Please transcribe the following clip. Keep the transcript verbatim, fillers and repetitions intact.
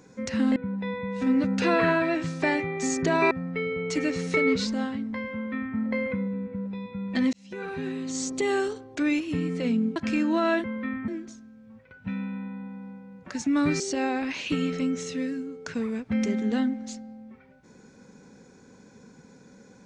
Time from the perfect start to the finish line. And if you're still breathing, lucky ones, 'cause most are heaving through corrupted lungs.